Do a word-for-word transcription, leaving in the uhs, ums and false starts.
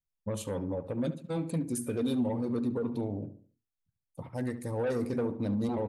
ما شاء الله. طب ما انت ممكن تستغلي الموهبة دي برضو في حاجة كهواية كده وتنميها